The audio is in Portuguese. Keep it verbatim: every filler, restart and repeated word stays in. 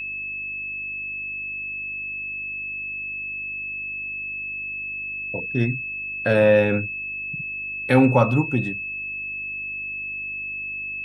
Ok. É, é um quadrúpede?